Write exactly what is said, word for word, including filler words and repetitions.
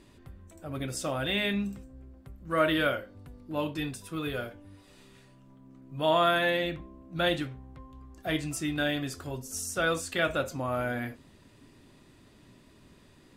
And we're going to sign in. Rightio, logged into Twilio. My major agency name is called Sales Scout. That's my